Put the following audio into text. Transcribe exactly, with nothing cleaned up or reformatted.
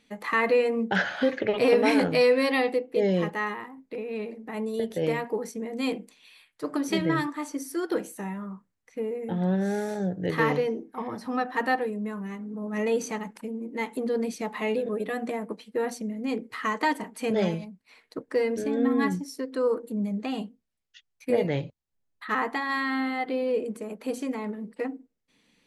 다른 에메, 그렇구나. 에메랄드빛 네, 바다를 많이 네네, 기대하고 오시면은 조금 네네. 실망하실 수도 있어요. 그 아, 네네. 다른 어, 정말 바다로 유명한 뭐 말레이시아 같은 나 인도네시아 발리 뭐 이런 데하고 비교하시면은 바다 네, 자체는 조금 음, 실망하실 수도 있는데 그 네네. 바다를 이제 대신할 만큼